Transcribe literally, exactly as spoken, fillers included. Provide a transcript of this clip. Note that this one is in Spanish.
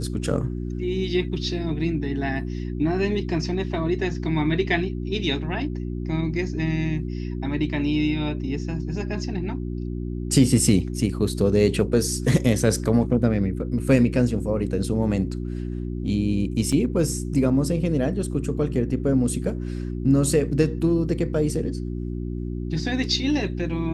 ¿Escuchado? Sí, yo he escuchado Green Day. La, una de mis canciones favoritas es como American Idiot, ¿right? Como que es eh, American Idiot y esas, esas canciones, ¿no? Sí, sí, sí, sí, justo. De hecho, pues esa es como que también mi- fue mi canción favorita en su momento. Y, y sí, pues digamos en general yo escucho cualquier tipo de música. No sé, ¿de tú de qué país eres? Yo soy de Chile, pero